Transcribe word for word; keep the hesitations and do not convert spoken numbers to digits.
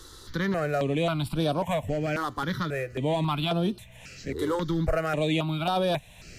estreno en la Euroliga en Estrella Roja, jugaba era la pareja de, de Boban Marjanovic, eh, que luego tuvo un problema de rodilla muy grave.